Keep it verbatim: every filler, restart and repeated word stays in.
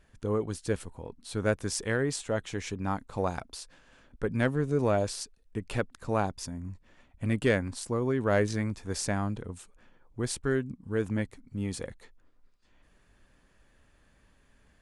though it was difficult, so that this airy structure should not collapse. But nevertheless, it kept collapsing, and again slowly rising to the sound of whispered rhythmic music.